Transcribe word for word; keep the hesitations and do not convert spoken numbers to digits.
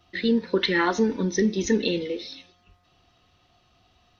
Proteasen und sind diesem ähnlich.